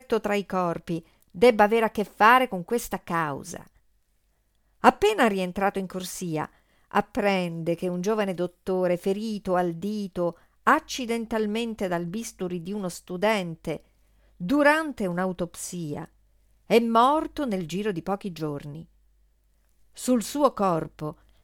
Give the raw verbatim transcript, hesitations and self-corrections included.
tra i corpi debba avere a che fare con questa causa. Appena rientrato in corsia, apprende che un giovane dottore ferito al dito accidentalmente dal bisturi di uno studente durante un'autopsia è morto nel giro di pochi giorni. Sul suo corpo